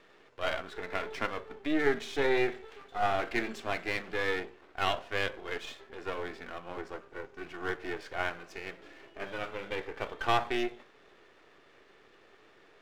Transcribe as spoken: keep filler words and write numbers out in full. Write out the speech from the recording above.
But I'm just going to kind of trim up the beard, shave, uh, get into my game day outfit, which is always, you know, I'm always like the, the drippiest guy on the team. And then I'm going to make a cup of coffee.